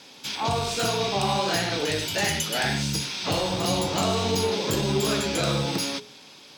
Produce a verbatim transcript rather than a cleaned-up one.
Also a ball and a whip that cracks. Ho, ho, ho, who would go?